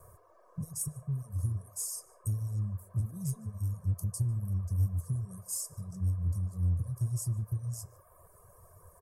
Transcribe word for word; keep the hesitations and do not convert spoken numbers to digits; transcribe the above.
Next up we have Helix, and the reason why I'm continuing to have Helix as my D J podcast is because